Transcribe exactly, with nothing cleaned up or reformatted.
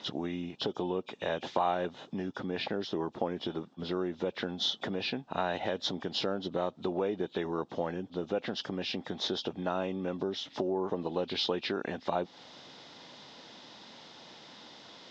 We took a look at five new commissioners that were appointed to the Missouri Veterans Commission. I had some concerns about the way that they were appointed. The Veterans Commission consists of nine members, four from the legislature and five